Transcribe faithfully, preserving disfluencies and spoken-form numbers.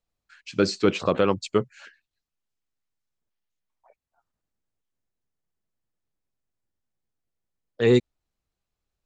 Je sais pas si toi tu te rappelles un petit peu.